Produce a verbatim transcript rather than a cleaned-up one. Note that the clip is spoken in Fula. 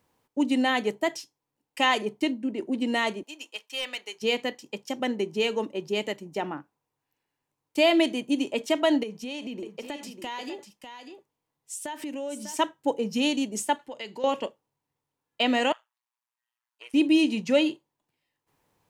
ujunaaje tati kaaƴe tedduɗe ujunaaje ɗiɗi e temedde jeetati e caɓande jeegom e jeetati jama temedde ɗiɗi e caɓande jeeɗiɗi e tati kaaƴe safirooji sappo e jeeɗiɗi sappo e gooto emerod ribiiji joyi